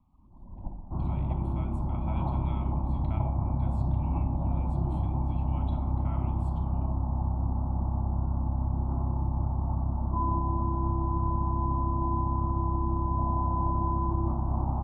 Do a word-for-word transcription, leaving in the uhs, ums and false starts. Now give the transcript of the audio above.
Drei ebenfalls erhaltene Musikanten des Knollbrunnens befinden sich heute am Karlstor.